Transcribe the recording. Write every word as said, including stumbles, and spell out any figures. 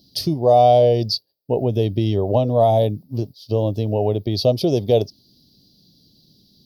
two rides, what would they be? Or one ride, still anything, what would it be? So I'm sure they've got it.